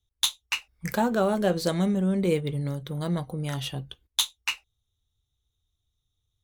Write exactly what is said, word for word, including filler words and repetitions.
nkaaga wagabizamu emirundi ebiri notunga makumi ashatu.